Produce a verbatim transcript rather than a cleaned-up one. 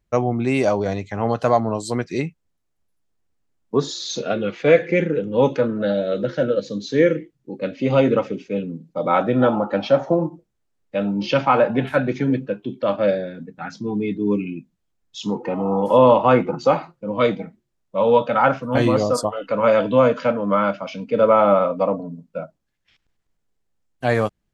ضربهم ليه، او يعني كان هما تبع منظمة ايه؟ بص انا فاكر ان هو كان دخل الاسانسير وكان في هايدرا في الفيلم، فبعدين لما كان شافهم كان شاف على ايدين حد فيهم التاتو بتاع بتاع اسمهم ايه دول. اسمه كانوا اه هايدرا، صح كانوا هايدرا. فهو كان عارف ان هم ايوه اصلا صح. كانوا هياخدوها يتخانقوا معاه، فعشان كده بقى ضربهم وبتاع. ايوه